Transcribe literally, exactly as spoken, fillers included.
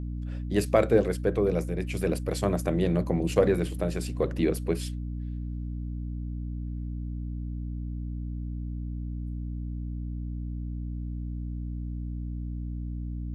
Y es parte del respeto de los derechos de las personas también, ¿no? Como usuarias de sustancias psicoactivas, pues.